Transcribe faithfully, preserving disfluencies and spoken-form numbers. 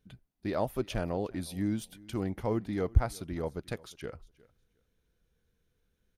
The alpha channel is used to encode the opacity of a texture.